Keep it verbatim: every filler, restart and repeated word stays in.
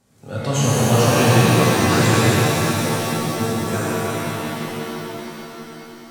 Attention, on va changer de